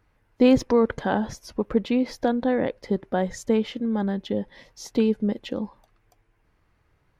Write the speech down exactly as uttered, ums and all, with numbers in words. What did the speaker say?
These broadcasts were produced and directed by station manager Steve Mitchell.